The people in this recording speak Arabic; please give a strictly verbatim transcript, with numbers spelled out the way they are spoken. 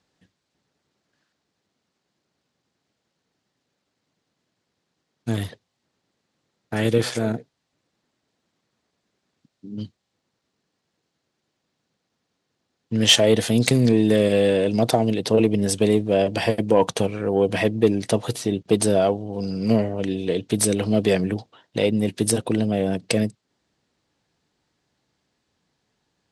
أيوه. عارفها. إمم. مش عارف يمكن ال- المطعم الإيطالي بالنسبة لي ب- بحبه أكتر، وبحب طبخة البيتزا أو نوع ال- البيتزا اللي هما بيعملوه، لأن البيتزا كل ما كانت